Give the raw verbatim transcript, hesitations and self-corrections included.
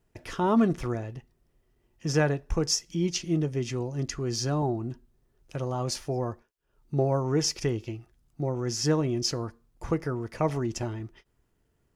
The common thread is that it puts each individual into a zone that allows for more risk-taking, more resilience, or quicker recovery time.